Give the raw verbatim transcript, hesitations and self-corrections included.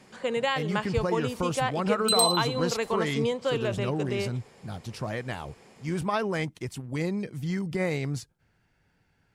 general, más geopolítica, y que digo, hay un reconocimiento de la... No de, not to try it now. Use my link. It's WinViewGames.